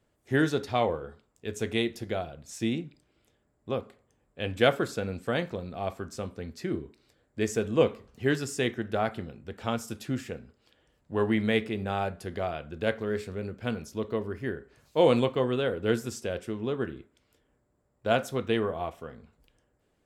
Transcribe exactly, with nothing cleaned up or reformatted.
Here's a tower. It's a gate to God. See? Look. And Jefferson and Franklin offered something too. They said, look, here's a sacred document, the Constitution, where we make a nod to God. The Declaration of Independence. Look over here. Oh, and look over there. There's the Statue of Liberty. That's what they were offering.